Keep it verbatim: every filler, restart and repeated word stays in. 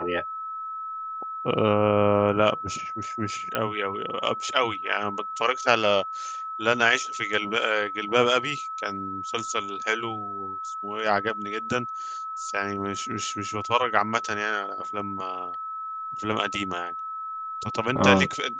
يعني. أه لا، مش مش مش قوي قوي، مش قوي يعني. أنا اتفرجت على اللي انا عايش في جلب... آه، جلباب ابي، كان مسلسل حلو اسمه ايه، عجبني جدا. بس يعني مش مش مش بتفرج عامة يعني على افلام آه، افلام قديمة يعني. طب طب انت اه ليك في...